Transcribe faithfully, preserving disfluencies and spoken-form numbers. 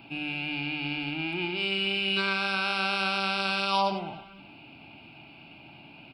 النار